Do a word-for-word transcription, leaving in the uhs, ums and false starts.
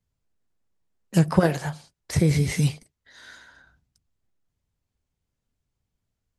De acuerdo. Sí, sí, sí.